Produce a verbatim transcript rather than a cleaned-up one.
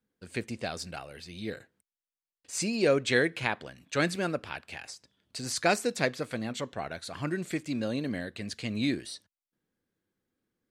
of fifty thousand dollars a year. C E O Jared Kaplan joins me on the podcast to discuss the types of financial products one hundred fifty million Americans can use.